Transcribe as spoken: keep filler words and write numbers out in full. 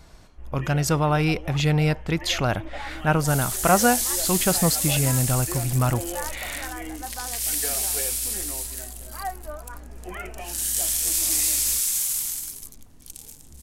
Organizovala ji Evženie Tritzschler, narozená v Praze, v současnosti žije nedaleko Výmaru.